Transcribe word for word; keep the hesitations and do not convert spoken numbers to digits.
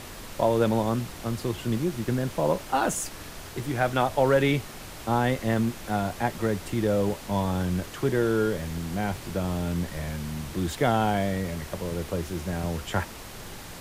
follow them along on social media. You can then follow us if you have not already. I am uh, at Greg Tito on Twitter and Mastodon and Blue Sky and a couple other places now. We're trying